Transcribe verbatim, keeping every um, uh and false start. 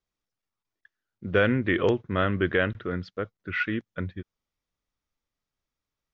Then the old man began to inspect the sheep and he